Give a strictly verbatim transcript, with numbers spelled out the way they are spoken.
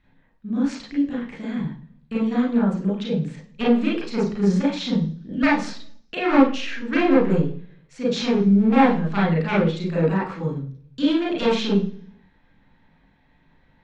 Must be back there, in Lanyard's lodgings, in Victor's possession, lost irretrievably, since she would never find the courage to go back for them, even if she...